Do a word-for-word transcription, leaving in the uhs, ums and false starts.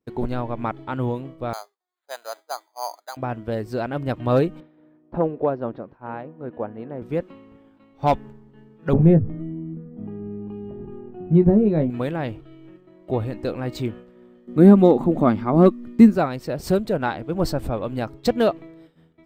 để cùng nhau gặp mặt, ăn uống và phỏng đoán rằng họ đang bàn về dự án âm nhạc mới. Thông qua dòng trạng thái, người quản lý này viết: họp đồng niên. Nhìn thấy hình ảnh mới này của hiện tượng livestream, người hâm mộ không khỏi háo hức, tin rằng anh sẽ sớm trở lại với một sản phẩm âm nhạc chất lượng.